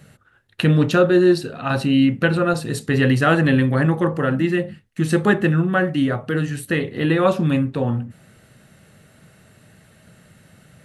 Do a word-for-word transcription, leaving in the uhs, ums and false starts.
Que muchas veces así personas especializadas en el lenguaje no corporal dice que usted puede tener un mal día, pero si usted eleva su mentón